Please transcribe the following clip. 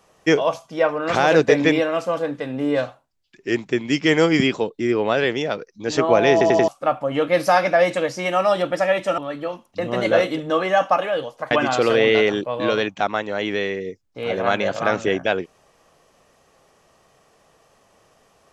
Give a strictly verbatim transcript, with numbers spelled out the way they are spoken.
Hostia, pues no nos claro, hemos entendido, no nos hemos entendido. Entendí que no y dijo, y digo, madre mía, no sé no, cuál es. Ostras, pues yo pensaba que te había dicho que sí, no, no, yo pensaba que había dicho no, yo entendí no, la... que no hubiera para arriba, digo, ostras, has dicho lo del, lo del tamaño ahí de sí, Alemania, grande, Francia grande. Y tal.